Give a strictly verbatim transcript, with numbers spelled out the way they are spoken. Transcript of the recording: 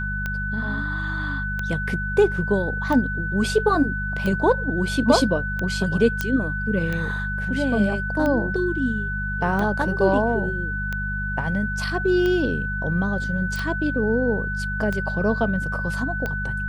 아, 야, 그때 그거 한 오십 원, 백 원? 오십 원? 오십 원, 막 오십 원. 이랬지. 응. 그래, 오십 그래, 원이었고, 깐돌이. 나 나 깐돌이 그거 그, 나는 차비, 엄마가 주는 차비로 집까지 걸어가면서 그거 사 먹고 갔다니까.